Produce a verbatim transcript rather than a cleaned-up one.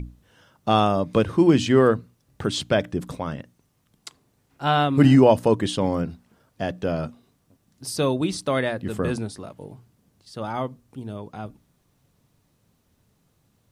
Uh, but who is your prospective client? Um, who do you all focus on at? Uh, so we start at the firm. business level. So our, you know, our,